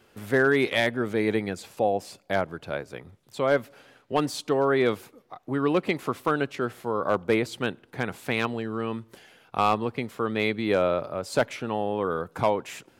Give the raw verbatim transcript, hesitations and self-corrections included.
very aggravating as false advertising. So I have one story of, we were looking for furniture for our basement kind of family room, um, looking for maybe a, a sectional or a couch